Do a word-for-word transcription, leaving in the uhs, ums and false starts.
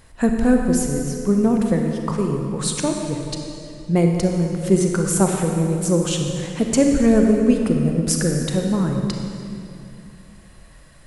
Her purposes were not very clear or strong yet. Mental and physical suffering and exhaustion had temporarily weakened and obscured her mind.